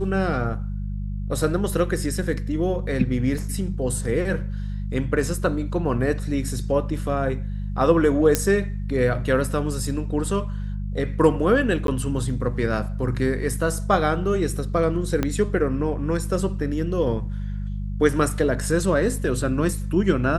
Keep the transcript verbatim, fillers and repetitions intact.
una, o sea, han demostrado que sí es efectivo el vivir sin poseer. Empresas también como Netflix, Spotify, A W S, que, que ahora estamos haciendo un curso, eh, promueven el consumo sin propiedad, porque estás pagando y estás pagando un servicio, pero no, no estás obteniendo pues más que el acceso a este, o sea, no es tuyo, nada